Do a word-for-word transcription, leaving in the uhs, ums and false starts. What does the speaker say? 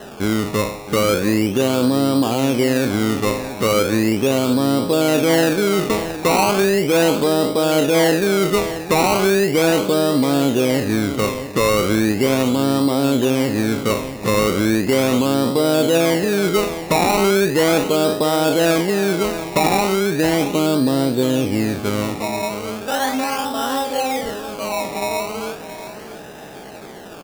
சரிகம மகரி சரிகம பகரி சரிகப பகரி சரிகப மகரி சரிகம மகரி சரிகம பகரி சரிகப பகரி சரிகப மகரி